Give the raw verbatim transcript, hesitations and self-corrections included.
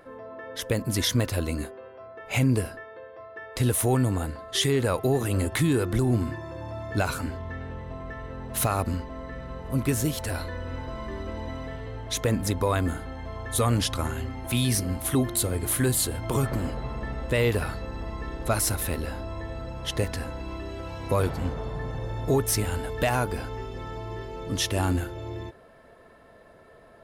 spenden Sie Schmetterlinge, Hände, Telefonnummern, Schilder, Ohrringe, Kühe, Blumen, Lachen, Farben und Gesichter. Spenden Sie Bäume, Sonnenstrahlen, Wiesen, Flugzeuge, Flüsse, Brücken, Wälder, Wasserfälle, Städte, Wolken, Ozeane, Berge und Sterne.